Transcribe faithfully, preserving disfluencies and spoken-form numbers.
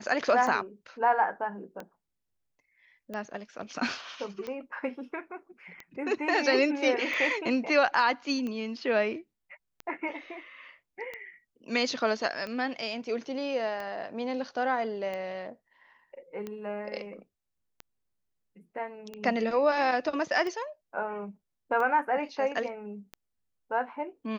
أسألك سؤال صعب. سهل. لا لا سهل سهل. لا أسألك سؤال صعب. طب ليه طيب؟ تديني عشان انتي اسمي انتي وقعتيني من شوي. ماشي خلاص. من إيه انتي قلتي لي آه، مين اللي اخترع ال ال استني. كان اللي هو توماس اديسون. اه طب انا هسألك مش طيب هسألك يعني سؤال حلو. م-